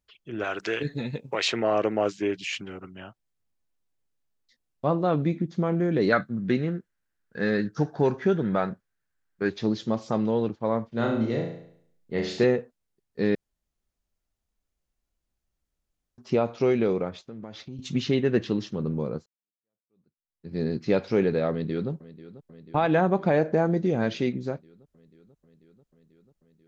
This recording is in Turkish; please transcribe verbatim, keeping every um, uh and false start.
İleride başım ağrımaz diye düşünüyorum ya. Vallahi büyük ihtimalle öyle. Ya benim e, çok korkuyordum ben. Böyle çalışmazsam ne olur falan filan diye. Ya işte tiyatroyla uğraştım. Başka hiçbir şeyde de çalışmadım bu arada. E, tiyatroyla devam ediyordum. Hala bak hayat devam ediyor. Her şey güzel.